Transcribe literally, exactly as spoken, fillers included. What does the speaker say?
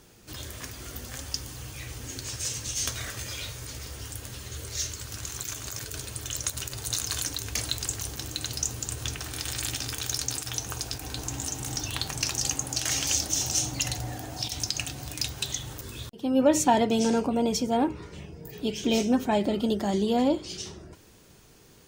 देखिए व्यूअर्स, सारे बैंगनों को मैंने इसी तरह एक प्लेट में फ्राई करके निकाल लिया है।